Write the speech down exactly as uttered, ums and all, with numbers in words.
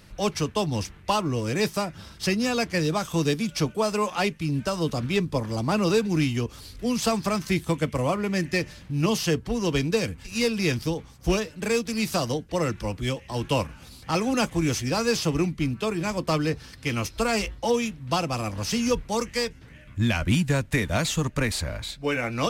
ocho tomos, Pablo Ereza, señala que debajo de dicho cuadro hay pintado también por la mano de Murillo un San Francisco que probablemente no se pudo vender y el lienzo fue reutilizado por el propio autor. Algunas curiosidades sobre un pintor inagotable que nos trae hoy Bárbara Rosillo porque... La vida te da sorpresas. Buenas noches.